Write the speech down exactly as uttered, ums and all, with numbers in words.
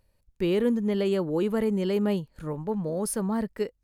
பேருந்து நிலைய ஓய்வறை நிலைமை ரொம்ப மோசமா இருக்கு.